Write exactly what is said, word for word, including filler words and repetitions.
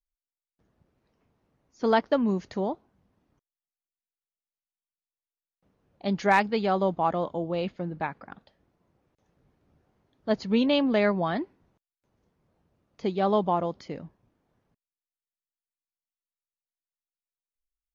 Select the Move tool and drag the yellow bottle away from the background. Let's rename layer one to Yellow Bottle two.